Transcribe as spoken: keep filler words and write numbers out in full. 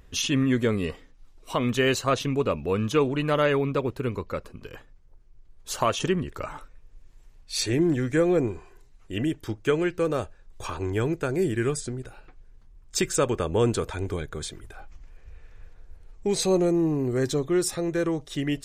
심유경이 황제의 사신보다 먼저 우리나라에 온다고 들은 것 같은데 사실입니까? 심유경은 이미 북경을 떠나 광영 땅에 이르렀습니다. 직사보다 먼저 당도할 것입니다. 우선은 외적을 상대로 기미